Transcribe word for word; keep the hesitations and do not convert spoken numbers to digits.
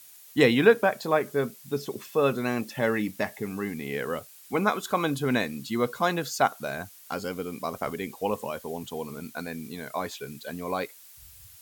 Yeah, you look back to like the, the sort of Ferdinand, Terry, Beckham, Rooney era. When that was coming to an end, you were kind of sat there, as evident by the fact we didn't qualify for one tournament, and then, you know, Iceland, and you're like,